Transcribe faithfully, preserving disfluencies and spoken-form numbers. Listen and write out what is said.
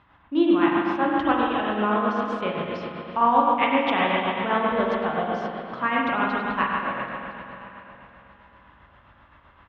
Meanwhile, some twenty of the Nautilus' sailors, all energetic and well-built fellows, climbed onto the platform.